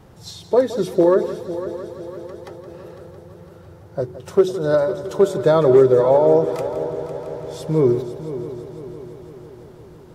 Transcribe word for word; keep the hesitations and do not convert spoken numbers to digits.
Spices for it. I twist, uh, twist it down to where they're all smooth.